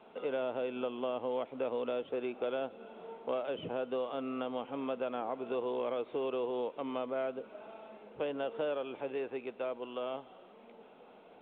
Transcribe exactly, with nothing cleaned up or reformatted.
إله إلا الله وحده لا شريك له وأشهد أن محمدا عبده ورسوله أما بعد فإن خير الحديث كتاب الله